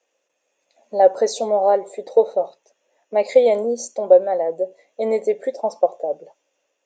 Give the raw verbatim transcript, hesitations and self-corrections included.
La pression morale fut trop forte, Macriannis tomba malade et n'était plus transportable.